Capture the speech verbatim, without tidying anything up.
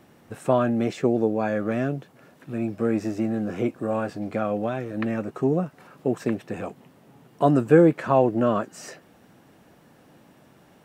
the fine mesh all the way around, letting breezes in and the heat rise and go away, and now the cooler, all seems to help. On the very cold nights,